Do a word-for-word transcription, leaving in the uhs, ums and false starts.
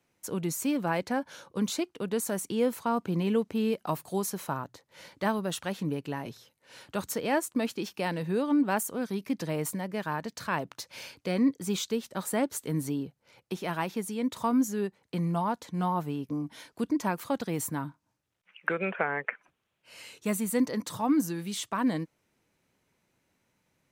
Odyssee weiter und schickt Odysseus Ehefrau Penelope auf große Fahrt. Darüber sprechen wir gleich. Doch zuerst möchte ich gerne hören, was Ulrike Dresner gerade treibt. Denn sie sticht auch selbst in See. Ich erreiche sie in Tromsø in Nordnorwegen. Guten Tag, Frau Dresner. Guten Tag. Ja, Sie sind in Tromsø. Wie spannend.